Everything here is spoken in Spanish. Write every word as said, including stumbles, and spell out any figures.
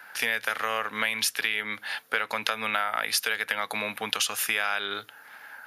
cine de terror mainstream, pero contando una historia que tenga como un punto social